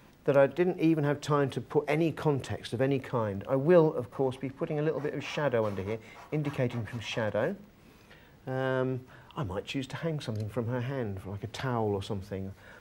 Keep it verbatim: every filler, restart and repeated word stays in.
that I didn't even have time to put any context of any kind. I will, of course, be putting a little bit of shadow under here, indicating some shadow. Um, I might choose to hang something from her hand, like a towel or something.